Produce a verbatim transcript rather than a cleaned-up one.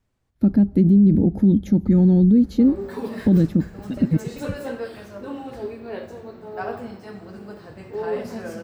Fakat dediğim gibi okul çok yoğun olduğu için o da çok